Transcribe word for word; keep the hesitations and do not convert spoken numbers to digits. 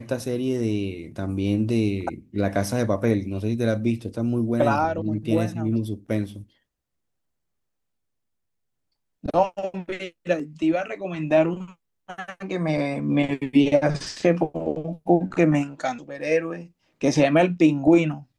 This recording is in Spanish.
esta serie de también de La Casa de Papel. No sé si te la has visto, está muy buena y Claro, muy también tiene ese buena. mismo suspenso. No, mira, te iba a recomendar una que me, me vi hace poco que me encanta, superhéroe, que se llama El Pingüino.